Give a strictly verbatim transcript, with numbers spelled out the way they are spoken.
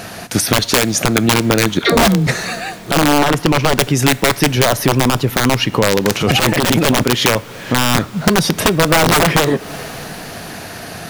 To som ešte ani snad neměl manažer. Mali ste možno aj taký zlý pocit, že asi už nemáte fanúšikov, alebo čo, čo keď nikto neprišiel. No, že to je badážka.